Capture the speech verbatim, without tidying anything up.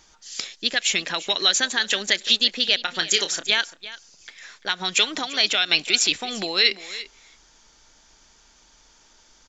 以及全球國內生產總值 G D P 嘅百分之六十一。南韓總統李在明主持峰會。